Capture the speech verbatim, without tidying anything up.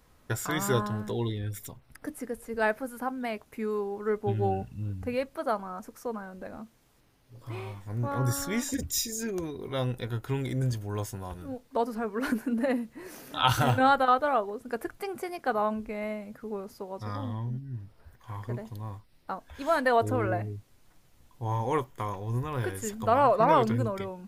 스위스가 좀 아, 떠오르긴 했어. 그치, 그치. 그 알프스 산맥 뷰를 음, 보고 음. 되게 예쁘잖아, 숙소나 이런 데가. 아, 안- 아, 근데 와, 스위스 치즈랑 약간 그런 게 있는지 몰랐어, 나는. 어, 나도 잘 몰랐는데 아, 유명하다 하더라고. 그러니까 특징 치니까 나온 게 그거였어가지고. 아, 음. 아, 그래. 그렇구나. 아, 이번엔 내가 맞춰볼래. 오, 와, 어렵다. 어느 나라 해야 지 그치? 잠깐만. 나라, 나라 생각을 좀 은근 해볼게. 어려움.